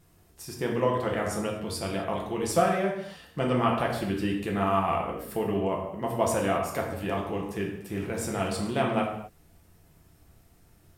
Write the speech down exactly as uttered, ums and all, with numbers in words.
Systembolaget har ensamrätt på att sälja alkohol i Sverige, men de här taxfree-butikerna får då, man får bara sälja skattefri alkohol till, till resenärer som lämnar